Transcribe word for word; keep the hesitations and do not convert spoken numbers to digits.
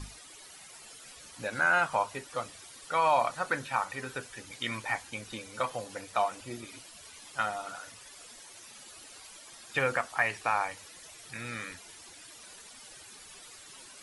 เดี๋ยวหน้าขอคิดก่อนก็ถ้าเป็นฉากที่รู้สึกถึง impact จริงๆก็คงเป็นตอนที่เจอกับไอน์สไตน์อืม